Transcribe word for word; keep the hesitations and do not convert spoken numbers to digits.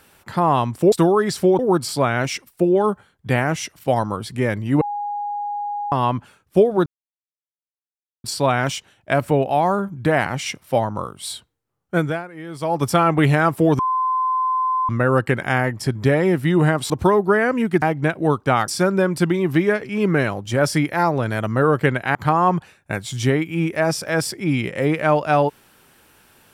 com for stories forward slash four dash farmers. Again, U S com forward slash F O R dash farmers. And that is all the time we have for the American Ag Today. If you have the program, you can ag network doc. Send them to me via email, Jesse Allen at American Ag dot com. That's J E S S E A L L